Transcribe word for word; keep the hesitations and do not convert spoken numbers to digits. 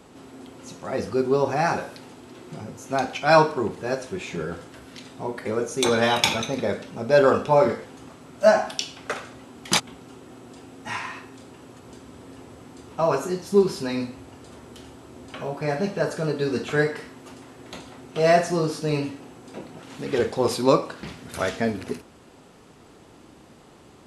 Surprised Goodwill had it. It's not child-proof, that's for sure. Okay, let's see what happens. I think I, I better unplug it. Ah. Oh, it's, it's loosening. Okay, I think that's going to do the trick. Yeah, it's loosening. Let me get a closer look if I can get.